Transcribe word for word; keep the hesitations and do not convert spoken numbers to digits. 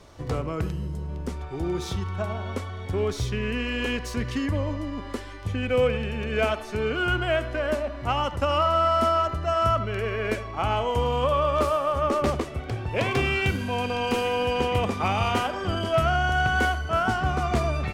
黙りをした年月を拾い集めて温め合おう。襟物